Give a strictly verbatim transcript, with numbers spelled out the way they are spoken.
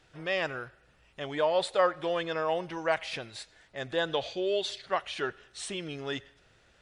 manner, and we all start going in our own directions, and then the whole structure seemingly